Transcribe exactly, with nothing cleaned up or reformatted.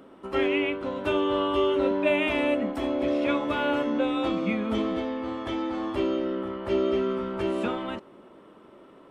Sprinkled on the bed to show I love you. So much